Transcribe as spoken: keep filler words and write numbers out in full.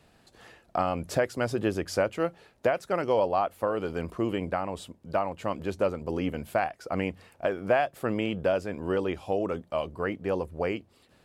Um, text messages, et cetera, that's going to go a lot further than proving Donald Donald Trump just doesn't believe in facts. I mean, uh, that for me doesn't really hold a, a great deal of weight.